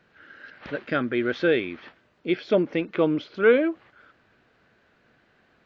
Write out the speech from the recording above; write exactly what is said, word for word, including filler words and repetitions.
that can be received. If something comes through,